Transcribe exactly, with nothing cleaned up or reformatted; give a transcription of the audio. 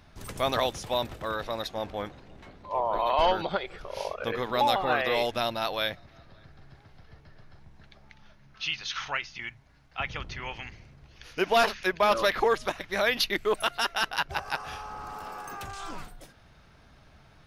Found their old spawn, or found their spawn point. Oh my god. Don't go around Why? that corner, they're all down that way. Jesus Christ, dude. I killed two of them. They, blast, they bounced no. my corpse back behind you.